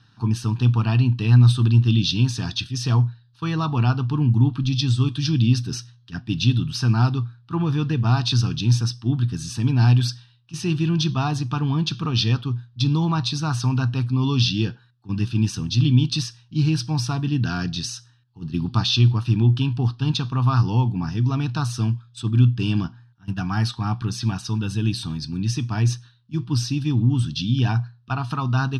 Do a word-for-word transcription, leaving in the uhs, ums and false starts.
A Comissão Temporária Interna sobre Inteligência Artificial foi elaborada por um grupo de dezoito juristas que, a pedido do Senado, promoveu debates, audiências públicas e seminários que serviram de base para um anteprojeto de normatização da tecnologia, com definição de limites e responsabilidades. Rodrigo Pacheco afirmou que é importante aprovar logo uma regulamentação sobre o tema, ainda mais com a aproximação das eleições municipais e o possível uso de I A para fraudar